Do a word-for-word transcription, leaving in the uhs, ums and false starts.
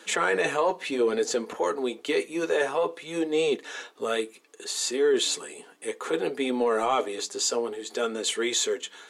trying to help you, and it's important we get you the help you need. Like, seriously, it couldn't be more obvious to someone who's done this research.